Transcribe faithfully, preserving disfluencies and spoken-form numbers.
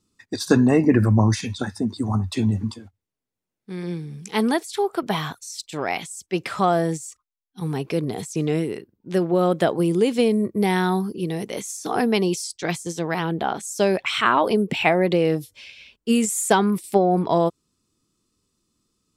It's the negative emotions I think you want to tune into. Mm. And let's talk about stress because, oh my goodness, you know, the world that we live in now, you know, there's so many stresses around us. So how imperative is some form of